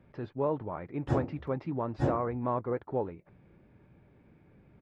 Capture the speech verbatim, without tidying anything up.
Worldwide in twenty twenty-one, starring Margaret Qualley.